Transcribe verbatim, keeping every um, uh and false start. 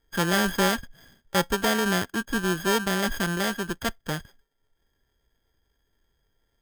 Ce laser est également utilisé dans l'assemblage de capteurs.